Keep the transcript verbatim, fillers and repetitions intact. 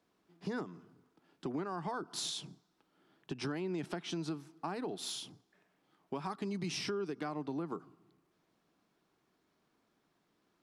him, to win our hearts, to drain the affections of idols. Well, how can you be sure that God will deliver?